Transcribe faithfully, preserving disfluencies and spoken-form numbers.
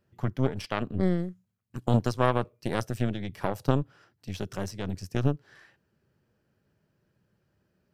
Kultur entstanden. Mhm. Und das war aber die erste Firma, die wir gekauft haben, die seit dreißig Jahren existiert hat.